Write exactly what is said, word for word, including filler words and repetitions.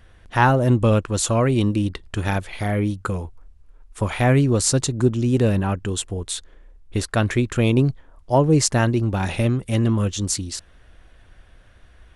Hal and Bert were sorry indeed to have Harry go, for Harry was such a good leader in outdoor sports, his country training always standing by him in emergencies.